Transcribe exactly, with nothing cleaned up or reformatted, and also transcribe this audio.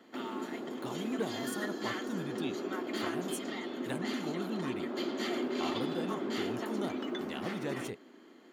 കളിയുടെ അവസാന പത്ത് മിനിറ്റിൽ ഫ്രാൻസ് രണ്ട് ഗോളുകൾ നേടി. അവരെന്തായാലും തോൽക്കുന്ന ഞാൻ വിചാരിച്ചേ.